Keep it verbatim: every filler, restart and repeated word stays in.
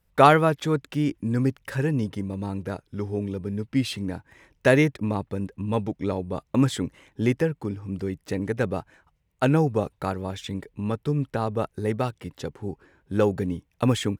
ꯀꯔꯋꯥ ꯆꯧꯊꯀꯤ ꯅꯨꯃꯤꯠ ꯈꯔꯅꯤꯒꯤ ꯃꯃꯥꯡꯗ ꯂꯨꯍꯣꯡꯂꯕ ꯅꯨꯄꯤꯁꯤꯡꯅ ꯇꯔꯦꯠ ꯃꯥꯄꯟ ꯃꯕꯨꯛ ꯂꯥꯎꯕ ꯑꯃꯁꯨꯡ ꯂꯤꯇꯔ ꯀꯨꯜꯍꯨꯝꯗꯣꯏ ꯆꯟꯒꯗꯕ ꯑꯅꯧꯕ ꯀꯔꯋꯥꯁꯤꯡ ꯃꯇꯨꯝ ꯇꯥꯕ ꯂꯩꯕꯥꯛꯀꯤ ꯆꯐꯨ ꯂꯧꯒꯅꯤ ꯑꯃꯁꯨꯡ